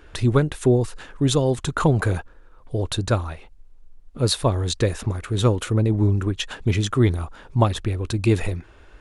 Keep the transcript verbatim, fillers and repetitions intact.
He went forth resolved to conquer or to die, as far as death might result from any wound which Missus Greenow might be able to give him.